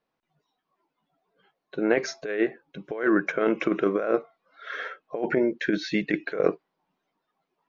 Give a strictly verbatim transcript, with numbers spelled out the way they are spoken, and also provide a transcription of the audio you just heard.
The next day, the boy returned to the well, hoping to see the girl.